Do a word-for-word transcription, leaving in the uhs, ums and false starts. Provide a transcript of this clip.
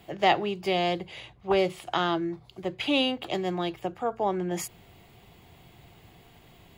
that we did with um, the pink and then like the purple and then this.